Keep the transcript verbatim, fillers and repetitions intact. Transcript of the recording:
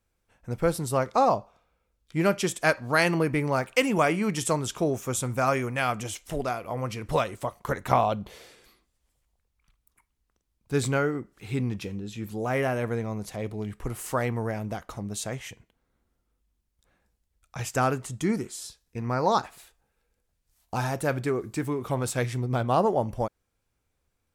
And the person's like, oh, you're not just at randomly being like, anyway, you were just on this call for some value and now I've just pulled out. I want you to pull out your fucking credit card. There's no hidden agendas. You've laid out everything on the table and you've put a frame around that conversation. I started to do this in my life. I had to have a difficult conversation with my mum at one point.